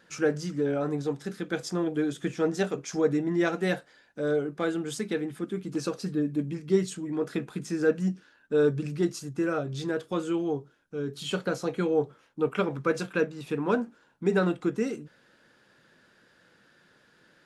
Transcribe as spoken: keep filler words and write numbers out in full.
Tu l'as dit, le un exemple très, très pertinent de ce que tu viens de dire. Tu vois des milliardaires, heu, par exemple, je sais qu'il y avait une photo qui était sortie de de Bill Gates où il montrait le prix de ses habits. Heu, Bill Gates, il était là, jean à trois euros €, heu, t-shirt à cinq euros. Donc là, on peut pas dire que l'habit, il fait le moine. Mais d'un autre côté